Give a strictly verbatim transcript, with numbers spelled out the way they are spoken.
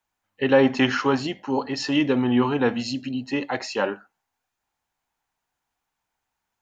Elle a été choisie pour essayer d'améliorer la visibilité axiale.